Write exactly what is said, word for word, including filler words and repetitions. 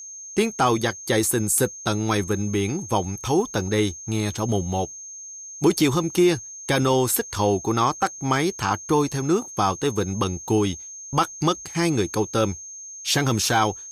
Tiếng tàu giặc chạy xình xịch tận ngoài vịnh biển vọng thấu tận đây, nghe rõ mồn một. Buổi chiều hôm kia, cano xích hầu của nó tắt máy thả trôi theo nước vào tới vịnh Bần Cùi, bắt mất hai người câu tôm. Sáng hôm sau,